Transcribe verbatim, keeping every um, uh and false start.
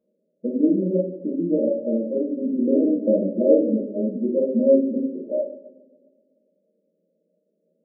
Im Gegensatz zu dieser Erkrankung sind die Lungenzellen mit einem Blut auf Neues mitgeteilt.